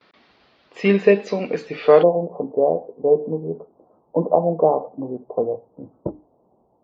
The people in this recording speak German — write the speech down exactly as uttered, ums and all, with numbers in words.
Zielsetzung ist die Förderung von Jazz-, Weltmusik- und Avantgarde-Musikprojekten.